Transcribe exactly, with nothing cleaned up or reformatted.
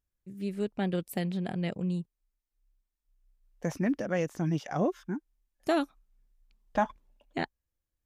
wie wird man Dozentin an der Uni? Das nimmt aber jetzt noch nicht auf, ne? Doch. Doch. Ja.